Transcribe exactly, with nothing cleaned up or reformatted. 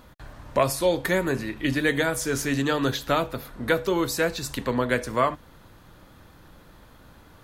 Посол Кеннеди и делегация Соединенных Штатов готовы всячески помогать вам